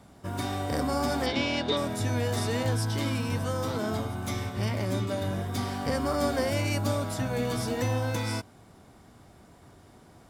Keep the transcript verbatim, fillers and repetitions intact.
am unable to resist your evil love, and I am unable to resist.